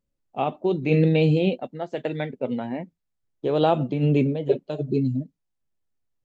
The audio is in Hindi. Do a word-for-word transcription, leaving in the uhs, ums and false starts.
आपको दिन में ही अपना सेटलमेंट करना है। केवल आप दिन दिन में, जब तक दिन है,